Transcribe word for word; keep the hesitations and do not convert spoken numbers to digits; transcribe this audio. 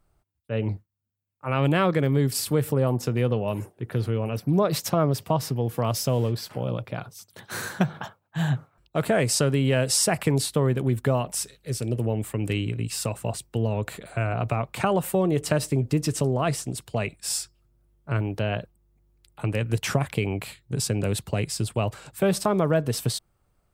thing. And I'm now going to move swiftly on to the other one because we want as much time as possible for our solo spoiler cast. Okay, so the uh, second story that we've got is another one from the, the Sophos blog uh, about California testing digital license plates and uh, and the, the tracking that's in those plates as well. First time I read this, for